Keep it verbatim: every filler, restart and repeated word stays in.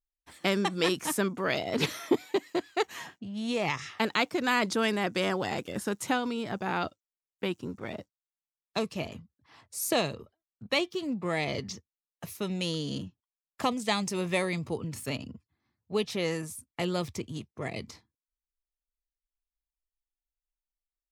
and make some bread. Yeah. And I could not join that bandwagon. So tell me about baking bread. Okay. So baking bread for me comes down to a very important thing, which is I love to eat bread.